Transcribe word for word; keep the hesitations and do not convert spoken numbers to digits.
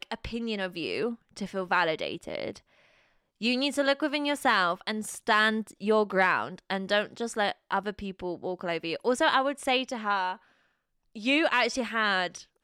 opinion of you to feel validated. You need to look within yourself and stand your ground and don't just let other people walk all over you. Also, I would say to her, you actually had